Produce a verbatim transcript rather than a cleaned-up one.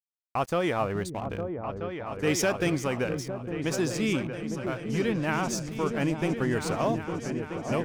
I'll tell you how they responded. I'll tell you how, I'll tell you how they, they said things like this. Missus Z, uh, you didn't ask for anything for yourself? Nope.